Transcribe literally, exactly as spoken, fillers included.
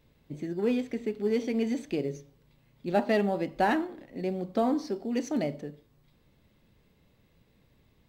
Esses güeyes que se pudechen es isqueres. Il va faire mauvais temps, les moutons secouent les sonnettes.